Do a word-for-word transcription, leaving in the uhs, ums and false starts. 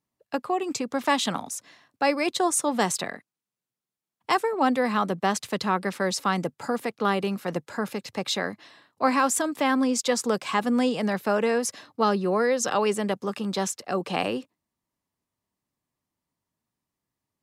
According to Professionals, by Rachel Sylvester. Ever wonder how the best photographers find the perfect lighting for the perfect picture? Or how some families just look heavenly in their photos while yours always end up looking just okay?